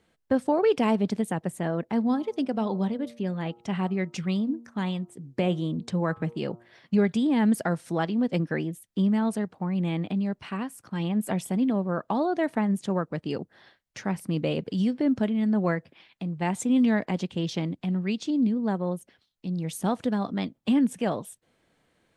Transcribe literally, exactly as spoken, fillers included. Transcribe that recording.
Before we dive into this episode, I want you to think about what it would feel like to have your dream clients begging to work with you. Your D Ms are flooding with inquiries, emails are pouring in, and your past clients are sending over all of their friends to work with you. Trust me, babe, you've been putting in the work, investing in your education, and reaching new levels in your self-development and skills.